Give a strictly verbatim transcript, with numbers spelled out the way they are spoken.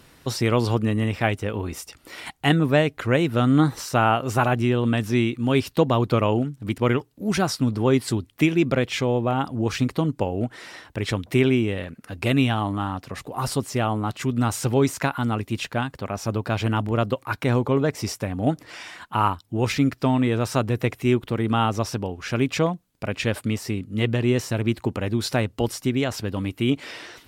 To si rozhodne nenechajte ujsť. em vé Craven sa zaradil medzi mojich top autorov, vytvoril úžasnú dvojicu Tilly Bradshawová Washington Poe, pričom Tilly je geniálna, trošku asociálna, čudná svojská analytička, ktorá sa dokáže nabúrať do akéhokoľvek systému. A Washington je zasa detektív, ktorý má za sebou všeličo, pred šéfmi si neberie servítku pred ústa, je poctivý a svedomitý.